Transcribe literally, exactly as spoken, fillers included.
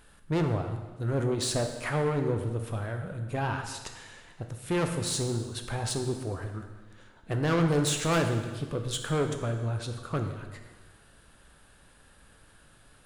Meanwhile, the notary sat cowering over the fire, aghast at the fearful scene that was passing before him, and now and then striving to keep up his courage by a glass of cognac.